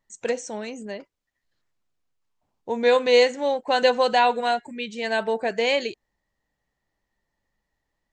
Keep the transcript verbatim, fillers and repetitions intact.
expressões, né? O meu mesmo, quando eu vou dar alguma comidinha na boca dele,